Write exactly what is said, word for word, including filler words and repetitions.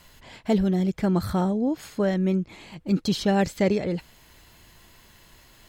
هل هنالك مخاوف من انتشار سريع للحالة؟